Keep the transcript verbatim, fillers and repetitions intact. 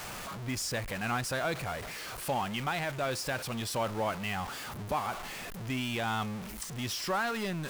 this second. And I say, okay, fine, you may have those stats on your side right now, but the um, the Australian